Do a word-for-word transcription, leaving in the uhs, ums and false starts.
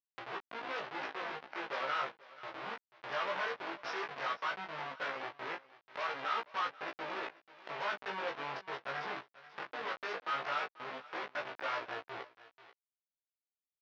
के दौरान व्यावहारिक रूप से व्यापारी नहीं करने के और नाम मात्र के लिए वाद्य में देश को तहजीब हुकूमत आजाद को अधिकार देते।